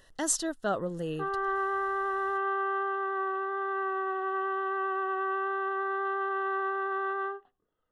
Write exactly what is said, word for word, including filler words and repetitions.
Esther felt relieved.